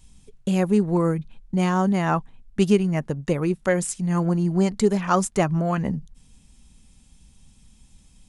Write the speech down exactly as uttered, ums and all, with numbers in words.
every word, now, now, beginning at the very first, you know, when he went to the house that morning.